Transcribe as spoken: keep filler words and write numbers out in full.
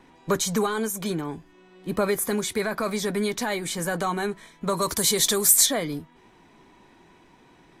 bo ci Dwan zginął. I powiedz temu śpiewakowi, żeby nie czaił się za domem, bo go ktoś jeszcze ustrzeli.